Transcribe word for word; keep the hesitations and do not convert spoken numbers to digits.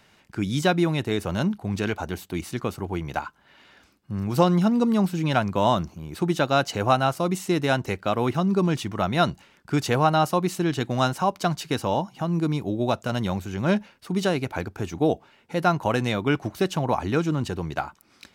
그 이자 비용에 대해서는 공제를 받을 수도 있을 것으로 보입니다. 음, 우선 현금 영수증이란 건 이 소비자가 재화나 서비스에 대한 대가로 현금을 지불하면 그 재화나 서비스를 제공한 사업장 측에서 현금이 오고 갔다는 영수증을 소비자에게 발급해주고 해당 거래 내역을 국세청으로 알려주는 제도입니다.